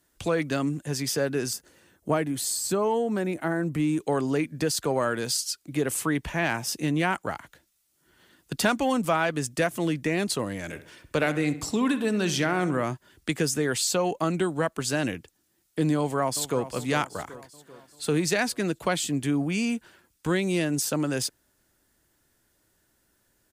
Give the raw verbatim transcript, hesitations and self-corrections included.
plagued him, as he said, is why do so many R and B or late disco artists get a free pass in yacht rock? The tempo and vibe is definitely dance-oriented, but are they included in the genre because they are so underrepresented in the overall scope of yacht rock? So he's asking the question, do we bring in some of this